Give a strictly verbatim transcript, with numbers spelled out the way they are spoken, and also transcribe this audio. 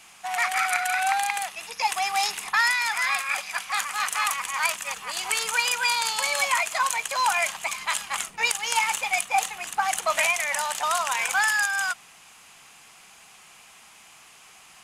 Did you say wee wee? Oh, I said wee wee wee wee. Wee wee are so mature. we we act in a safe and responsible manner at all times. Oh.